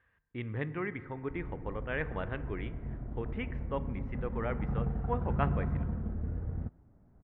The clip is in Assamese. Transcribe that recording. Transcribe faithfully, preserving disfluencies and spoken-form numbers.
ইনভেণ্টৰী বিসংগতি সফলতাৰে সমাধান কৰি সঠিক ষ্টক নিশ্চিত কৰাৰ পিছত মই সকাহ পাইছিলোঁ।